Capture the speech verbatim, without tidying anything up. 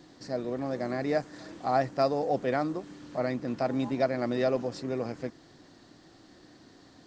El Gobierno de Canarias ha estado operando para intentar mitigar en la medida de lo posible los efectos